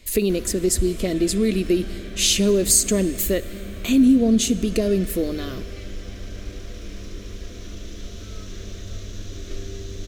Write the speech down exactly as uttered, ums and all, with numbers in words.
Phoenix for this weekend is really the show of strength that anyone should be going for now.